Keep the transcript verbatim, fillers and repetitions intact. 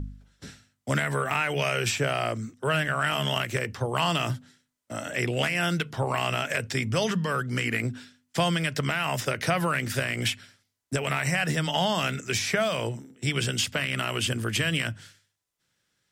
whenever I was um, running around like a piranha, uh, a land piranha at the Bilderberg meeting, foaming at the mouth, uh, covering things, that when I had him on the show, he was in Spain, I was in Virginia,